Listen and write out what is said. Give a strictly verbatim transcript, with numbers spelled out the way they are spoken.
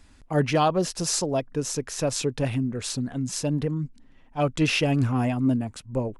Our job is to select a successor to Henderson and send him out to Shanghai on the next boat.